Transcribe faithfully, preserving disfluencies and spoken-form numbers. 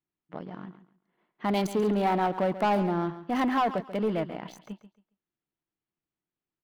pojaan. Hänen silmiään alkoi painaa ja hän haukotteli leveästi.